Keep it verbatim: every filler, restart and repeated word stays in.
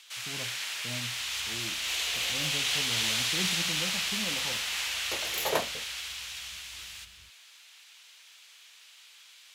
صورة تمام. اوه تمام زي الفل والله. انت انت كنت امبارح تحكيني ولا خالص؟